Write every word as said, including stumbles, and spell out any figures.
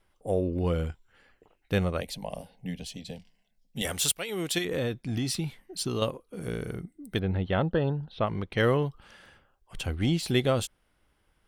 Og øh, den er der ikke så meget nyt at sige til. Jamen, så springer vi jo til, at Lizzie sidder øh, ved den her jernbane sammen med Carol, og Tyrese ligger og